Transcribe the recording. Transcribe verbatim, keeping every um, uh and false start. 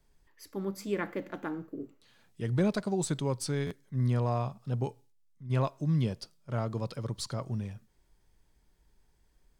s pomocí raket a tanků. Jak by na takovou situaci měla nebo měla umět reagovat Evropská unie?